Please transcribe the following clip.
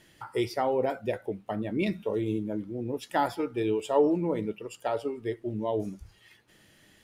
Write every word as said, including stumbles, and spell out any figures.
esa hora de acompañamiento, en algunos casos de dos a uno, en otros casos de uno a uno.